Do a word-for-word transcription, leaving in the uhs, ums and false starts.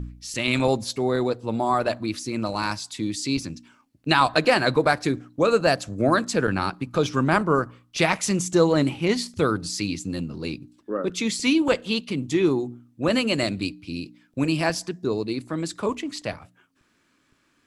Same old story with Lamar that we've seen the last two seasons. Now, again, I go back to whether that's warranted or not, because remember, Jackson's still in his third season in the league. Right. But you see what he can do winning an M V P when he has stability from his coaching staff.